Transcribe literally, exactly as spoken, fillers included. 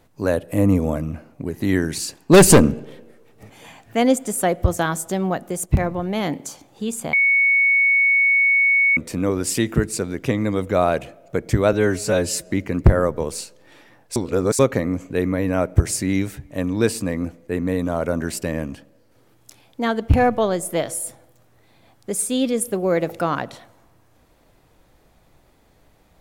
Let anyone with ears listen." Then his disciples asked him what this parable meant. He said, "To know the secrets of the kingdom of God, but to others I speak in parables. So looking they may not perceive, and listening they may not understand." Now the parable is this. The seed is the word of God.